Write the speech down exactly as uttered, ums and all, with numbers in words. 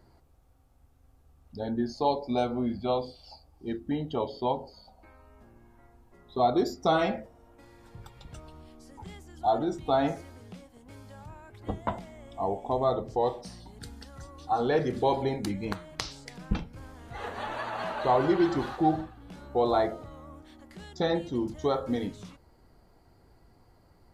Then the salt level is just a pinch of salt. So at this time, at this time, I will cover the pot and let the bubbling begin. So I'll leave it to cook for like ten to twelve minutes.